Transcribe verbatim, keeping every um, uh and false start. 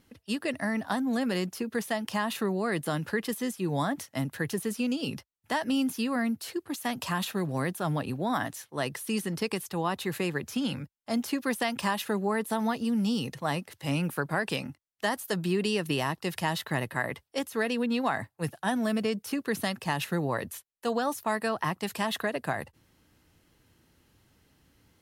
you can earn unlimited two percent cash rewards on purchases you want and purchases you need. That means you earn two percent cash rewards on what you want, like season tickets to watch your favorite team, and two percent cash rewards on what you need, like paying for parking. That's the beauty of the Active Cash credit card. It's ready when you are, with unlimited two percent cash rewards. The Wells Fargo Active Cash credit card.